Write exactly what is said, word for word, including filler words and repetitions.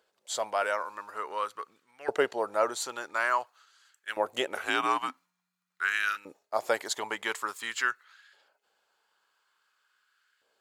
somebody, I don't remember who it was, but more people are noticing it now, and we're getting ahead of it, and I think it's going to be good for the future.